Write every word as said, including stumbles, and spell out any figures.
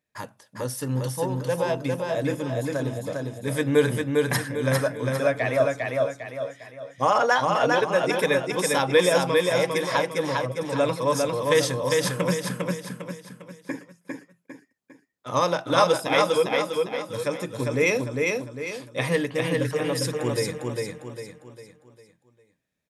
حد بس المتفوق ده بقى بيبقى ليفل مختلف مختلف ليفل ميرفد ميرفد لا لا قلت لك عليه قلت لك عليه اه لا لا ميرنا دي كانت بص عامله لي ازمه في حياتي لحد ما انا خلاص فاشل فاشل اه لا لا بس عايز اقول دخلت الكليه احنا الاثنين احنا اللي دخلنا نفس الكليه